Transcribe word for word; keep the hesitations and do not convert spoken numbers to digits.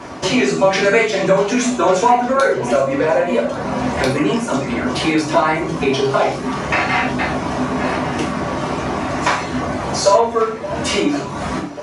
T is a function of H, and don't just don't swap the variables. That would be a bad idea. Because they mean something here. T is time, H is height. Solve for T.